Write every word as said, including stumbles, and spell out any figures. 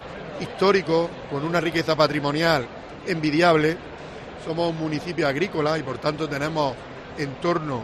histórico, con una riqueza patrimonial envidiable. Somos un municipio agrícola y por tanto tenemos entorno